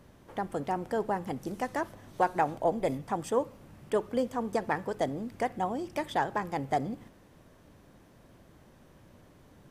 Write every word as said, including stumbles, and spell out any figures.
một trăm phần trăm cơ quan hành chính các cấp hoạt động ổn định thông suốt. Trục liên thông văn bản của tỉnh kết nối các sở ban ngành tỉnh